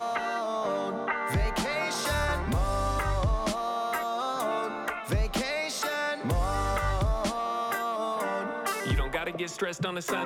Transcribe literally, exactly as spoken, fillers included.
Vacation mode. Vacation mode. You don't gotta get stressed on the side.